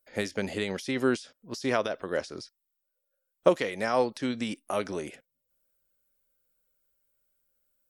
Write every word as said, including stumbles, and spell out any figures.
He's been hitting receivers. We'll see how that progresses. Okay, now to the ugly.